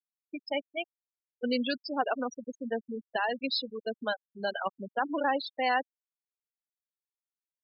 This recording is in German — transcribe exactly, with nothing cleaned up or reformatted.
die Technik. Und Ninjutsu hat auch noch so ein bisschen das Nostalgische, wo dass man dann auch mit Samurai-Schwert